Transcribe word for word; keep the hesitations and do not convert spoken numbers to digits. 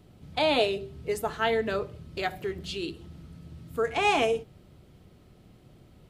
A is the higher note after G. For A,